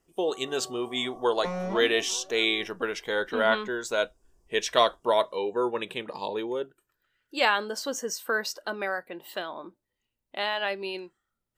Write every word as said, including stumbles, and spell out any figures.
people in this movie were like British stage or British character mm-hmm. actors that Hitchcock brought over when he came to Hollywood. Yeah, and this was his first American film. And I mean,